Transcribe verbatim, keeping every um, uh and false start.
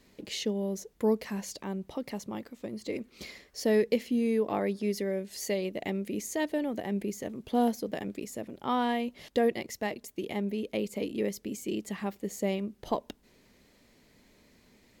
Shure's broadcast and podcast microphones do. So if you are a user of, say, the M V seven or the M V seven Plus or the M V seven i, don't expect the M V eighty-eight U S B C to have the same pop.